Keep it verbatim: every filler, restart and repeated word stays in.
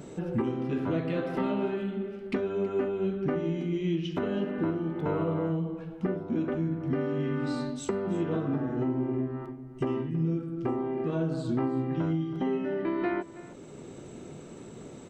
Le trèfle à quatre feuilles, que puis-je faire pour toi, pour que tu puisses sourire à nouveau? Il ne faut pas oublier